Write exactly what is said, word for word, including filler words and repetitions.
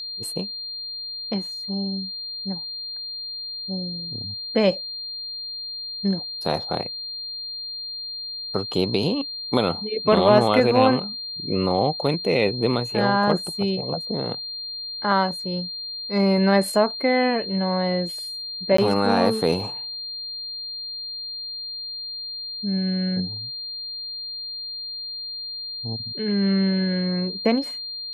¿Ese? S, no. Eh, No. P, no. Suave, suave. ¿Por qué B? Bueno, Y por no, no va a ser básquetbol. nada. No, cuente, es demasiado Ah, corto para sí. Croacia. Ah, sí. Eh, no es soccer, no es Bueno, la béisbol. F. mm, Mm, mm, tenis.